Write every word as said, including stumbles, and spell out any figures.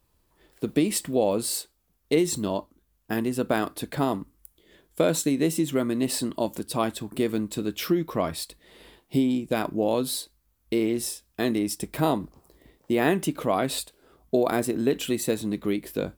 The beast was, is not, and is about to come. Firstly, this is reminiscent of the title given to the true Christ, he that was, is, and is to come. The Antichrist, or as it literally says in the Greek, the